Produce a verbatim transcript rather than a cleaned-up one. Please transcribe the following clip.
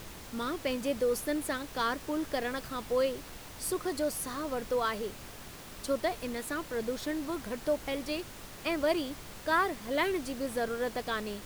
मां पंहिंजे दोस्तनि सां कारपूल करण खां पोइ सुख जो साहु वरितो आहे, छो त इन सां प्रदूषण बि घटि थो फहिलिजे ऐं वरी कार हलाइण जी बि ज़रूरत कान्हे।